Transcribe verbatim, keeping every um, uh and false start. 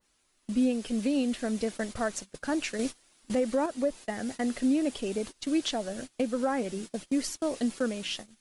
Being convened from different parts of the country, they brought with them and communicated to each other a variety of useful information.